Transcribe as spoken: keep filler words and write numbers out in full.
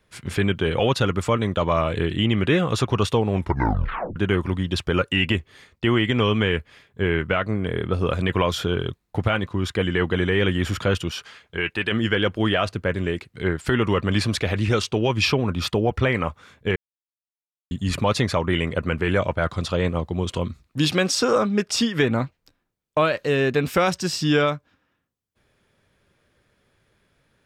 finde et øh, overtal af befolkningen, der var øh, enige med det, og så kunne der stå nogen på det der økologi, det spiller ikke. Det er jo ikke noget med øh, hverken, øh, hvad hedder han, Nikolaus øh, Kopernikus, Galileo Galilei eller Jesus Kristus. Øh, det er dem, I vælger at bruge i jeres debatindlæg. Øh, føler du, at man ligesom skal have de her store visioner, de store planer øh, i, i småtingsafdelingen, at man vælger at være kontrarianer og gå mod strøm? Hvis man sidder med ti venner, og øh, den første siger,